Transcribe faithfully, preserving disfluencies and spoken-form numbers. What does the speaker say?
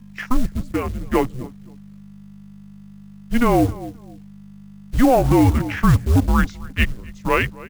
truth is bound to judgment. You know, you all know the truth liberates from ignorance, right?